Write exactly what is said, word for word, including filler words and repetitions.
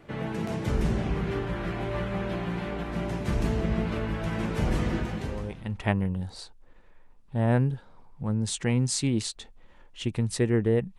Joy and tenderness. And when the strain ceased, she considered it